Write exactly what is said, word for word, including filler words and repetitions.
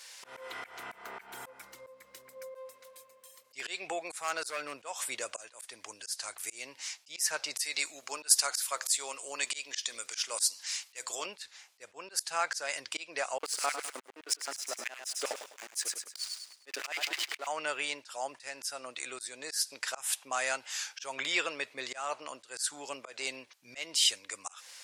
Die Regenbogenfahne soll nun doch wieder bald auf dem Bundestag wehen. Dies hat die C D U-Bundestagsfraktion ohne Gegenstimme beschlossen. Der Grund, der Bundestag sei entgegen der Aussage von Bundeskanzler Merz doch ein Zirkus. Mit reichlich Clownerien, Traumtänzern und Illusionisten, Kraftmeiern, Jonglieren mit Milliarden und Dressuren, bei denen Männchen gemacht